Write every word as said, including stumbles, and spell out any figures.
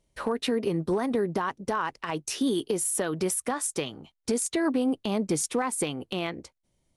Tortured in Blender dot dot it is so disgusting, disturbing and distressing and